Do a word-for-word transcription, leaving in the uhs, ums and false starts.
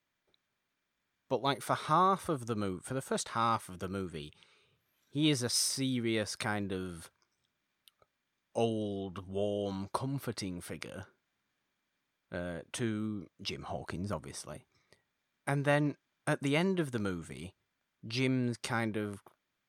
But like for half of the movie, for the first half of the movie, he is a serious kind of old, warm, comforting figure uh, to Jim Hawkins, obviously. And then at the end of the movie, Jim's kind of